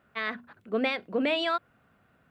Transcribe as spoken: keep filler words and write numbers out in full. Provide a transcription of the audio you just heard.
あ、ごめん、ごめんよ。